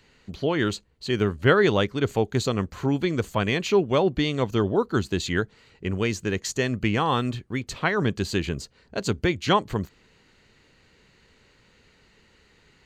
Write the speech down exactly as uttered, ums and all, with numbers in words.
Employers say they're very likely to focus on improving the financial well-being of their workers this year in ways that extend beyond retirement decisions. That's a big jump from